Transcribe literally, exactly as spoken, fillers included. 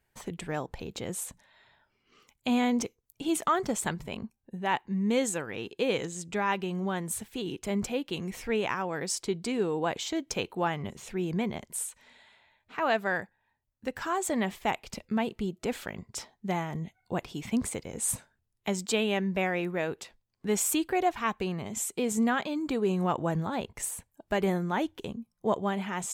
the drill pages. And he's onto something. That misery is dragging one's feet and taking three hours to do what should take one three minutes. However, the cause and effect might be different than what he thinks it is. As J M Barrie wrote, "The secret of happiness is not in doing what one likes, but in liking what one has